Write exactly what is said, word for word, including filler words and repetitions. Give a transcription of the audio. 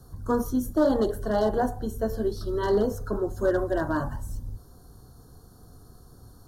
consiste en extraer las pistas originales como fueron grabadas.